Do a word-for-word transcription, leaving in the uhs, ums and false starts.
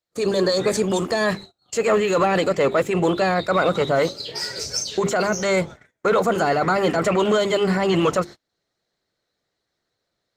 Phim lên đấy quay phim bốn K. Chiếc L G G ba thì có thể quay phim bốn K, các bạn có thể thấy Ultra hát đê với độ phân giải là ba nghìn tám trăm bốn mươi nhân hai nghìn một trăm